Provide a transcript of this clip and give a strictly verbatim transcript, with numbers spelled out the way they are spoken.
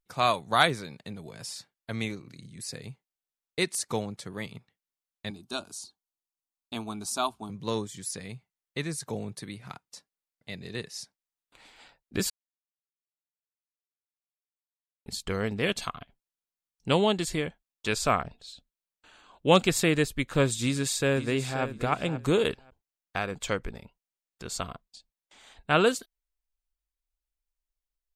Cloud rising in the west. Immediately you say, it's going to rain. And it does. And when the south wind blows, you say, it is going to be hot. And it is. This is during their time. No wonders here, just signs. One can say this because Jesus said Jesus they have said gotten they have good at interpreting the signs. Now let's